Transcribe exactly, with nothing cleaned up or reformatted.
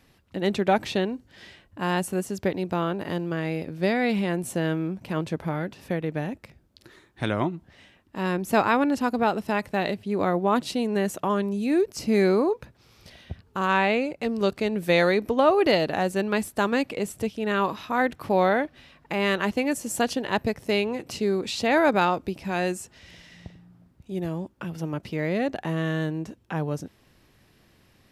an introduction. Uh, so this is Brittany Bond and my very handsome counterpart, Ferdy Beck. Hello. Um, so I want to talk about the fact that if you are watching this on YouTube, I am looking very bloated, as in my stomach is sticking out hardcore. And I think this is such an epic thing to share about because, you know, I was on my period and I wasn't